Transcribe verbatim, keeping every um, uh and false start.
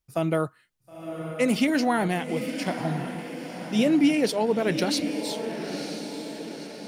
Thunder. And here's where I'm at with Chet Holmgren. The N B A is all about adjustments.